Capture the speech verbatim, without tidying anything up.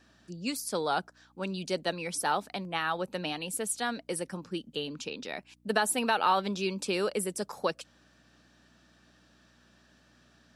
used to look when you did them yourself, and now with the Mani system is a complete game changer. The best thing about Olive and June too is it's a quick